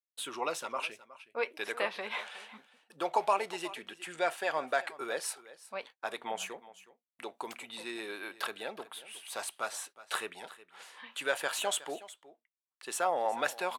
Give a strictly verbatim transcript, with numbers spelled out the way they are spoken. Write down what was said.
Ce jour-là, ça a marché. Oui, T'es tout d'accord à fait. Donc, on parlait des études. Tu vas faire un bac E S oui. avec mention. Donc, comme tu disais euh, très bien, donc ça se passe très bien. Tu vas faire Sciences Po, c'est ça, en master